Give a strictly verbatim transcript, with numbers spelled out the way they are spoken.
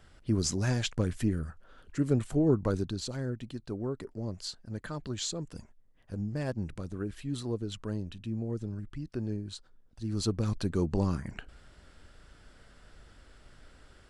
He was lashed by fear, driven forward by the desire to get to work at once and accomplish something, and maddened by the refusal of his brain to do more than repeat the news that he was about to go blind.